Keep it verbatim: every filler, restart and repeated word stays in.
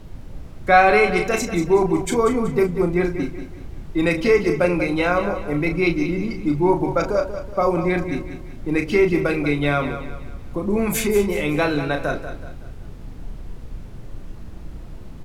kareje tati go bu choyu deggondirde ina keedi bange nyaamo e mbegeje didi di go bu baka pawndirde ina keedi bange nyaamo ko dum feeñi e ngal natal